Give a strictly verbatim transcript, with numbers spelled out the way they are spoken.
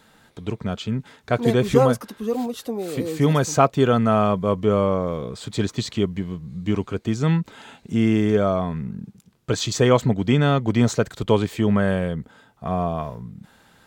по друг начин. Както и да е, филма, е, филма е сатира на б, б, социалистическия бю, бюрократизъм и а, през шейсет и осма година, година след като този филм е а,